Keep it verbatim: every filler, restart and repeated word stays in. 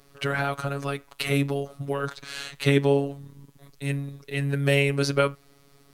or how kind of like cable worked. Cable in in the main was about